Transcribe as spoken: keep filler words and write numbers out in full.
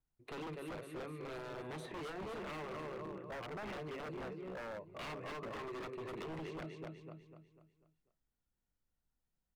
بتتكلم في افلام مصري يعني اه اه اه عربي يعني اه اه اه اه لكن الانجليش لا.